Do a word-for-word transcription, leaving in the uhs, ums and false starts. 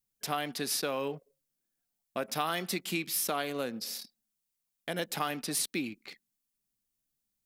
time to sow, a time to keep silence, and a time to speak.